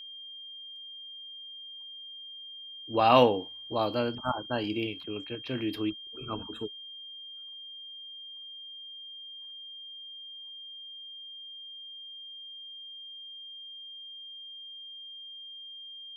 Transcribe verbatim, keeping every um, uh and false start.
哇哦，哇，那那那一定就是这这旅途一定非常不错。